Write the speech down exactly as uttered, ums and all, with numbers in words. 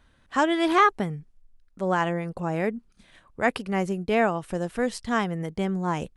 "How did it happen?" the latter inquired, recognizing Darrell for the first time in the dim light.